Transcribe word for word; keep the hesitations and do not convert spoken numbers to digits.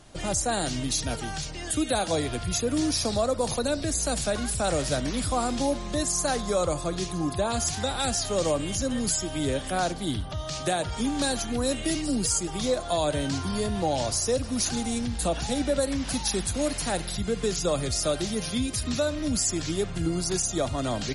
پسند میشنوید. تو دقایق پیش رو شما را با خودم به سفری فرازمینی خواهم برد به سیاره های دوردست و اسرارآمیز موسیقی غربی. در این مجموعه به موسیقی آر ان بی معاصر گوش میدیم تا پی ببریم که چطور ترکیب به ظاهر ساده ریتم و موسیقی بلوز سیاهان آمریکا